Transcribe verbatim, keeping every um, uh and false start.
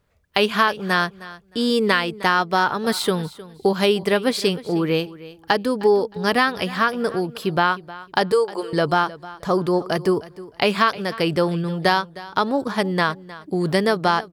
ꯑꯩꯍꯥꯛꯅ ꯏ ꯅꯥꯏ ꯇꯥꯕ ꯑꯃꯁꯨꯡ ꯎꯍꯩꯗ꯭ꯔꯕꯁꯤꯡ ꯎꯔꯦ, ꯑꯗꯨꯕꯨ ꯉꯔꯥꯡ ꯑꯩꯍꯥꯛꯅ ꯎꯈꯤꯕ ꯑꯗꯨꯒꯨꯝꯂꯕ ꯊꯧꯗꯣꯛ ꯑꯗꯨ ꯑꯩꯍꯥꯛꯅ ꯀꯩꯗꯧꯅꯨꯡꯗ ꯑꯃꯨꯛ ꯍꯟꯅ ꯎꯗꯅꯕ